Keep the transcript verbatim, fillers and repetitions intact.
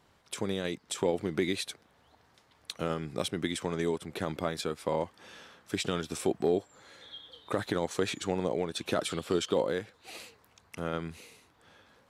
twenty-eight twelve, my biggest. Um, that's my biggest one of the autumn campaign so far. Fish known as the football. Cracking old fish. It's one that I wanted to catch when I first got here. Um,